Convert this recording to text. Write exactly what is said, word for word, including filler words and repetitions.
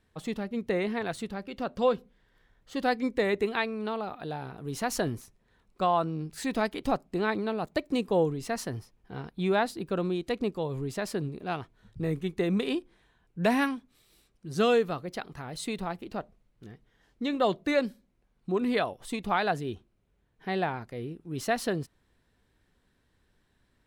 suy thoái kinh tế hay là suy thoái kỹ thuật thôi. Suy thoái kinh tế tiếng Anh nó là, là recession, còn suy thoái kỹ thuật tiếng Anh nó là technical recession. À, u ét economy technical recession nghĩa là nền kinh tế Mỹ đang rơi vào cái trạng thái suy thoái kỹ thuật. Đấy. Nhưng đầu tiên muốn hiểu suy thoái là gì hay là cái recession